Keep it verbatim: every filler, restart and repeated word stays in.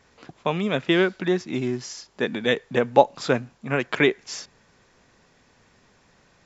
for me my favourite place is that that that box one you know the crates